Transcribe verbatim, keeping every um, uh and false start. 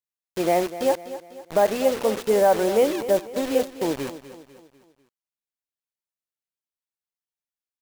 incidència varien considerablement d'estudi a estudi.